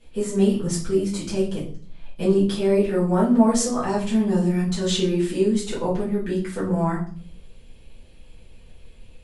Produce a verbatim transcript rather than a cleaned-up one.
His mate was pleased to take it, and he carried her one morsel after another until she refused to open her beak for more.